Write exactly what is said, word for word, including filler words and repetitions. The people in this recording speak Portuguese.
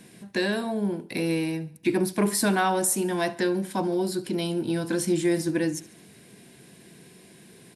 tão, é, digamos, profissional assim, não é tão famoso que nem em outras regiões do Brasil.